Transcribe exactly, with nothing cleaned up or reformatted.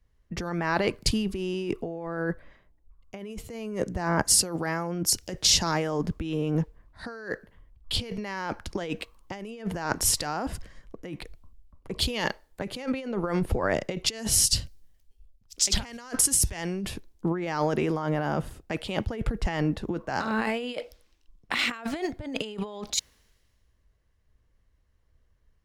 dramatic T V or anything that surrounds a child being hurt, kidnapped, like any of that stuff, like I can't I can't be in the room for it. It just it's I tough. cannot suspend reality long enough. I can't play pretend with that. I haven't been able to